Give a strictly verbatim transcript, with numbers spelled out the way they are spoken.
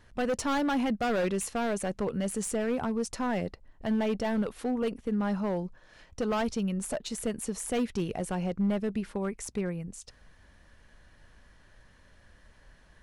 By the time I had burrowed as far as I thought necessary, I was tired, and lay down at full length in my hole, delighting in such a sense of safety as I had never before experienced.